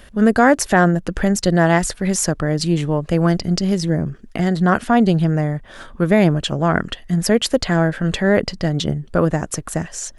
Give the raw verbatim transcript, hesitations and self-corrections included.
When the guards found that the prince did not ask for his supper as usual, they went into his room, and, not finding him there, were very much alarmed, and searched the tower from turret to dungeon, but without success.